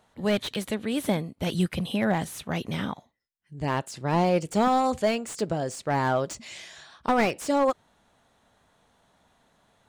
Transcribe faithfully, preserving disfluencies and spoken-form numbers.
which is the reason that you can hear us right now. That's right. It's all thanks to Buzzsprout. All right, so